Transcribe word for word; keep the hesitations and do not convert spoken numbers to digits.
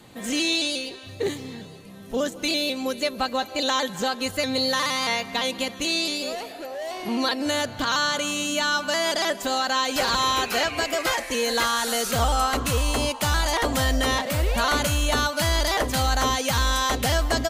जी पूछती मुझे भगवती लाल जोगी से मिलना है, कहीं कहती मन थारी आवर छोरा याद भगवती लाल जोगी कर मन थारी आवर छोरा याद भगवती